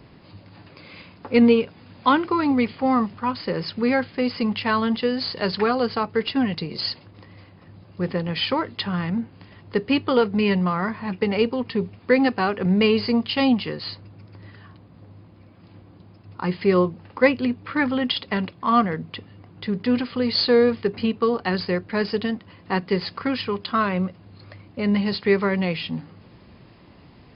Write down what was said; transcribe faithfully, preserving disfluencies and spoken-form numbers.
In the ongoing reform process, we are facing challenges as well as opportunities. Within a short time, the people of Myanmar have been able to bring about amazing changes. I feel greatly privileged and honored to dutifully serve the people as their president at this crucial time in the history of our nation.